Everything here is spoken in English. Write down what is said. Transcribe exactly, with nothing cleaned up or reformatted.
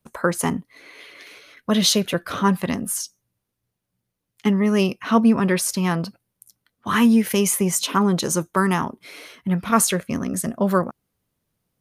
person? What has shaped your confidence? And really help you understand why you face these challenges of burnout and imposter feelings and overwhelm.